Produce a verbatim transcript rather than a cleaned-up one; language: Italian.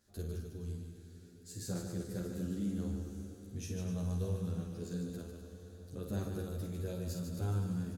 Per cui si sa che il cardellino vicino alla Madonna rappresenta la tarda natività di Sant'Anna